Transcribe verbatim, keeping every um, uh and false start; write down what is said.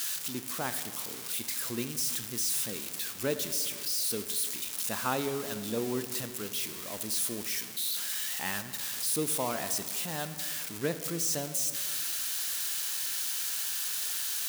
practical, it clings to his fate, registers, so to speak, the higher and lower temperature of his fortunes, and, so far as it can, represents